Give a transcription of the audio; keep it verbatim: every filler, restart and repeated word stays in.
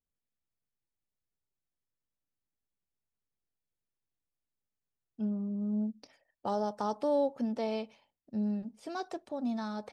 음, 맞아. 나도 근데, 음, 스마트폰이나